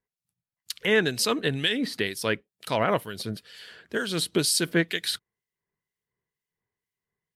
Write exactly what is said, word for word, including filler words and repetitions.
And in some, in many states, like Colorado, for instance, there's a specific exclusion